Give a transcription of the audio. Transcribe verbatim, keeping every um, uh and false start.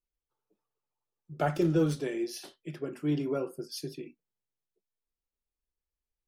Back in those days, it went really well for the city.